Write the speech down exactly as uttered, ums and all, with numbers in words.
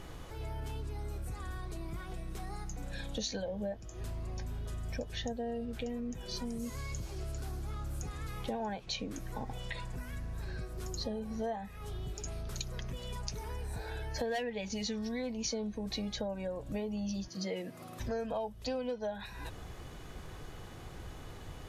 Just a little bit. Drop shadow again, same. Don't want it too dark. So there. So there it is. It's a really simple tutorial, really easy to do. Um, I'll do another